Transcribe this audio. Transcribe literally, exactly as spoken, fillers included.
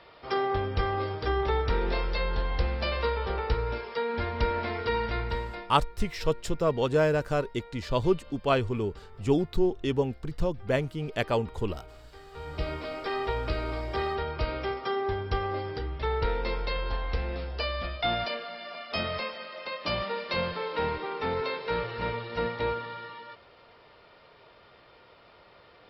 আর্থিক স্বচ্ছতা বজায় রাখার একটি সহজ উপায় হল যৌথ এবং পৃথক ব্যাংকিং অ্যাকাউন্ট খোলা।